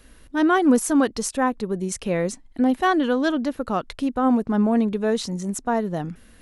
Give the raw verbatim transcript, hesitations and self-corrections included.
My mind was somewhat distracted with these cares, and I found it a little difficult to keep on with my morning devotions in spite of them.